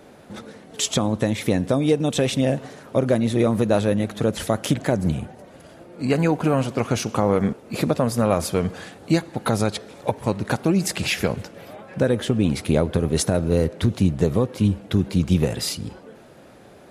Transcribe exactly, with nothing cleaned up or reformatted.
czczą tę świętą i jednocześnie organizują wydarzenie, które trwa kilka dni. Ja nie ukrywam, że trochę szukałem i chyba tam znalazłem, jak pokazać obchody katolickich świąt. Darek Szubiński, autor wystawy Tutti Devoti, Tutti Diversi.